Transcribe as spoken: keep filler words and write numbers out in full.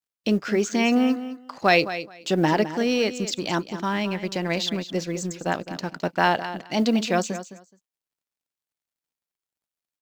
increasing quite dramatically. It seems to be amplifying every generation, which there's reasons for that. We can talk about that. Endometriosis